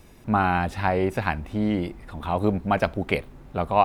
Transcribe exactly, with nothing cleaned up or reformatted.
มาใช้สถานที่ของเขาคือมาจากภูเก็ตแล้วก็